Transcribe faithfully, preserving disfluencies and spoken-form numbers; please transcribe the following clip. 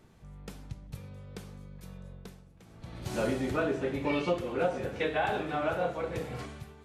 David Bisbal está aquí con nosotros, gracias. ¿Qué tal? Un abrazo fuerte.